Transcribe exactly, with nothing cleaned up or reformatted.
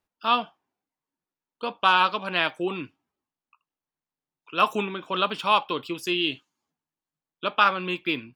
เอ้าก็ปลาก็แผนกคุณแล้วคุณเป็นคนรับผิดชอบตรวจ คิว ซี แล้วปลามันมีกลิ่น